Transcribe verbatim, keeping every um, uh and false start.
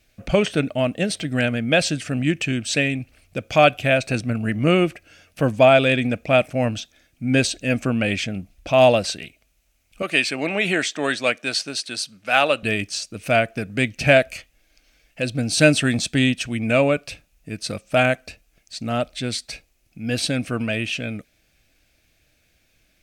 posted on Instagram a message from YouTube saying the podcast has been removed for violating the platform's misinformation policy. Okay, so when we hear stories like this, this just validates the fact that big tech has been censoring speech. We know it. It's a fact. It's not just misinformation.